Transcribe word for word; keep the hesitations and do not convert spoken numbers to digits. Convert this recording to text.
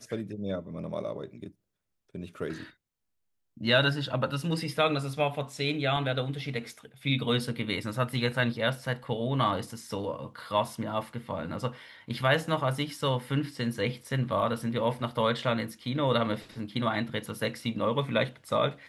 Qualität mehr, wenn man normal arbeiten geht. Finde ich crazy. Ja, das ist, aber das muss ich sagen, also es war vor zehn Jahren, wäre der Unterschied extra, viel größer gewesen. Das hat sich jetzt eigentlich erst seit Corona ist es so krass mir aufgefallen. Also ich weiß noch, als ich so fünfzehn, sechzehn war, da sind wir oft nach Deutschland ins Kino oder haben wir für den Kinoeintritt so sechs, sieben Euro vielleicht bezahlt.